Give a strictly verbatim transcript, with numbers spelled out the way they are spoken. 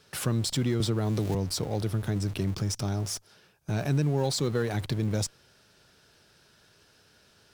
from studios around the world, so all different kinds of gameplay styles. Uh, and then we're also a very active investor